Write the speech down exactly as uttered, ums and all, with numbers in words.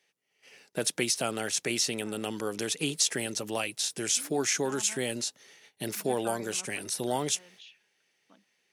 That's based on our spacing and the number of, there's eight strands of lights. There's four shorter strands and four longer strands. The longest,